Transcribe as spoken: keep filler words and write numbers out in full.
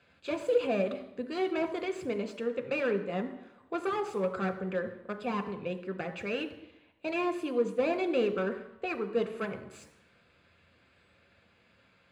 Jesse Head, the good Methodist minister that married them, was also a carpenter or cabinet maker by trade, and as he was then a neighbor, they were good friends.